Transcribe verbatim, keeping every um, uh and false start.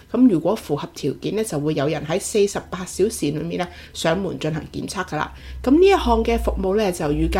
咁如果符合條件咧，就會有人喺四十八小時裏面咧上門進行檢測㗎啦。咁呢一項嘅服務咧就預計